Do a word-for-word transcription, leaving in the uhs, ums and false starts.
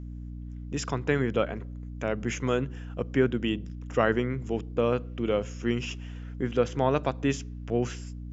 discontent with the establishment appeared to be driving voter to the fringe, with the smaller parties